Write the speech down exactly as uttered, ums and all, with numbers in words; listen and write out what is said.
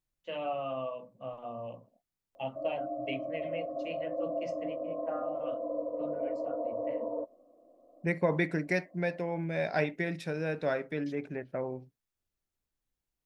अच्छा, अ, आपका देखने में रुचि है तो किस तरीके का टूर्नामेंट्स आप देखते हैं? देखो, अभी क्रिकेट में तो मैं आईपीएल चल रहा है तो आईपीएल देख लेता हूँ।